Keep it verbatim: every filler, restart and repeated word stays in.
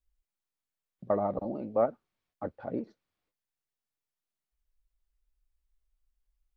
बढ़ा रहा हूँ एक बार। अट्ठाईस।